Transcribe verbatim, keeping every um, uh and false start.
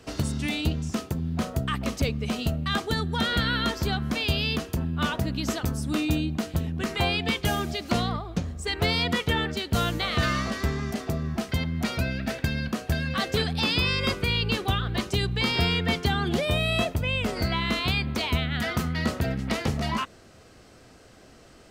Streets, I can take the heat. I will wash your feet. I'll cook you something sweet. But baby, don't you go. Say, baby, don't you go now. I'll do anything you want me to, baby. Don't leave me lying down.